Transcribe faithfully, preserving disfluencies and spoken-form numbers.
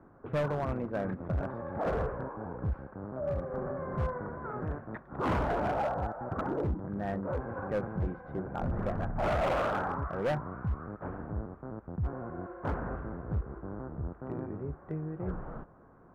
Kill the one on his own first. And then go for these two guys together. There we go. Do do do do.